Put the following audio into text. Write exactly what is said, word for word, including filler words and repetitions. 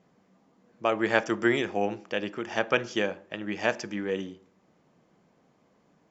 but we have to bring it home that it could happen here and we have to be ready